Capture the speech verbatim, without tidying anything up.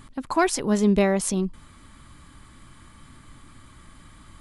Of course it was embarrassing.